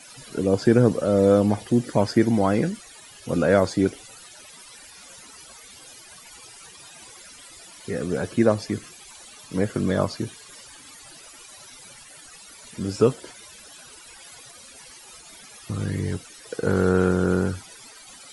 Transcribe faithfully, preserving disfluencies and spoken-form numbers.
العصير هبقى محطوط في عصير معين ولا اي عصير؟ يعني اكيد عصير، مية في المية عصير بالظبط. طيب آه